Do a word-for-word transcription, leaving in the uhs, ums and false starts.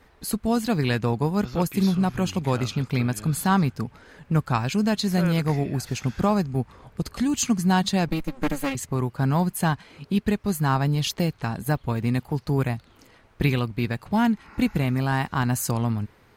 su pozdravile dogovor postignut na prošlogodišnjem klimatskom samitu, no kažu da će za njegovu uspješnu provedbu od ključnog značaja biti brza isporuka novca i prepoznavanje šteta za pojedine kulture. Prilog Bive Kwan pripremila je Ana Solomon.